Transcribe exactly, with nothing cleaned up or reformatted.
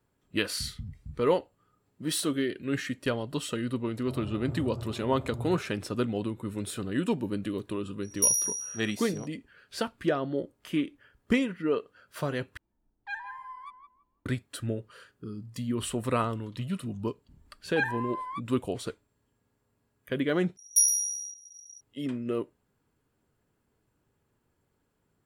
Yes. Però, visto che noi scittiamo addosso a YouTube ventiquattro ore su ventiquattro, siamo anche a conoscenza del modo in cui funziona YouTube ventiquattro ore su ventiquattro. Verissimo. Quindi sappiamo che per fare a ritmo eh, dio sovrano di YouTube servono due cose: caricamento in